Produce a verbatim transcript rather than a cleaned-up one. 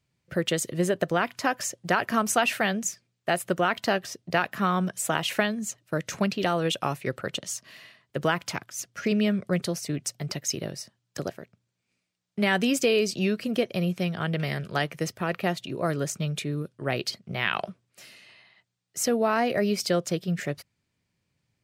purchase, visit theblacktux.com slash friends. That's theblacktux.com slash friends for twenty dollars off your purchase. The Black Tux, premium rental suits and tuxedos delivered. Now, these days, you can get anything on demand like this podcast you are listening to right now. So why are you still taking trips?